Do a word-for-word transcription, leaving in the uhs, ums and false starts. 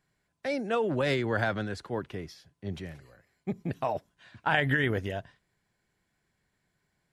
Ain't no way we're having this court case in January. No, I agree with you.